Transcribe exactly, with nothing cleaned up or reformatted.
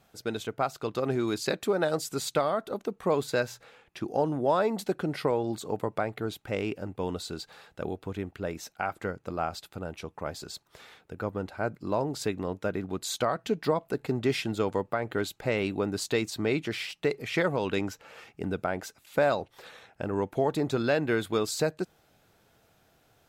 Minister Paschal Donohoe is set to announce the start of the process to unwind the controls over bankers' pay and bonuses that were put in place after the last financial crisis. The government had long signalled that it would start to drop the conditions over bankers' pay when the state's major sh- shareholdings in the banks fell. And a report into lenders will set the